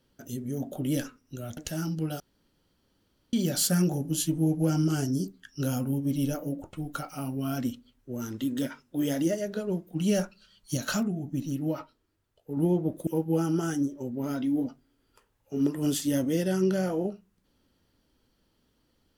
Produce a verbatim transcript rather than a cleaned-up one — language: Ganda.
ebyokulya ng'atambula. Yasanga obuzibu obw'amaanyi ng'aluubirira okutuuka awaali Wandiga gwe yali ayagala okulya. Yakaluubirirwa olw'obuku obw'amaanyi obwaliwo. Omulunzi yabeeranga awo